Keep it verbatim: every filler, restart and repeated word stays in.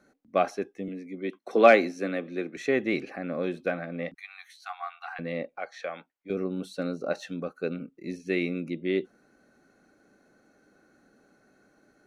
bahsettiğimiz gibi kolay izlenebilir bir şey değil. Hani o yüzden hani günlük zamanda hani akşam yorulmuşsanız açın bakın, izleyin gibi